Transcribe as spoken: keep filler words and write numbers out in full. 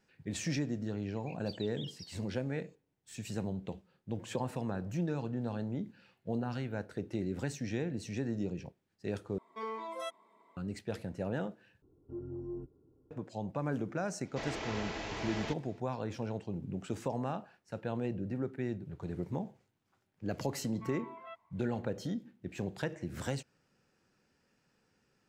Et le sujet des dirigeants à l'A P M, c'est qu'ils n'ont jamais suffisamment de temps. Donc sur un format d'une heure ou d'une heure et demie, on arrive à traiter les vrais sujets, les sujets des dirigeants. C'est-à-dire qu'un expert qui intervient peut prendre pas mal de place et quand est-ce qu'on a du temps pour pouvoir échanger entre nous. Donc ce format, ça permet de développer le co-développement, de la proximité, de l'empathie, et puis on traite les vrais sujets.